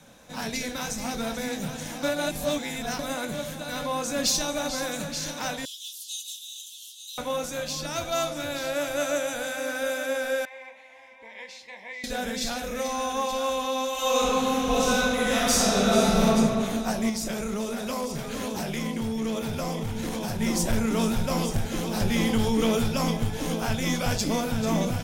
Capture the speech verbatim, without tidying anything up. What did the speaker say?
علی مذهبمه بلد فوقی من نماز شبمه علی نماز شبمه به عشق حیدر کرار بازم میگم سلام علی سر الله علی نور الله علی سر الله علی نور الله علی وجه الله